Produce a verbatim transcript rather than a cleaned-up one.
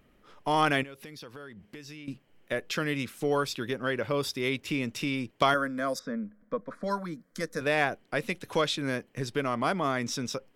on. I know things are very busy at Trinity Forest. You're getting ready to host the A T and T Byron Nelson. But before we get to that, I think the question that has been on my mind since